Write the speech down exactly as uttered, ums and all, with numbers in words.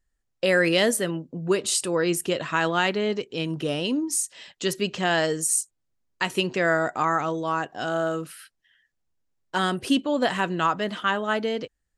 areas and which stories get highlighted in games, just because I think there are, are a lot of um, people that have not been highlighted